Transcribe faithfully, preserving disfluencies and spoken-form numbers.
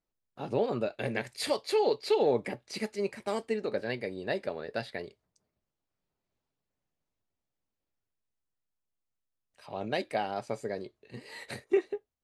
あ、どうなんだ。え、なんか超、超、超ガッチガチに固まってるとかじゃない限りないかもね。確かに。変わんないか、さすがに。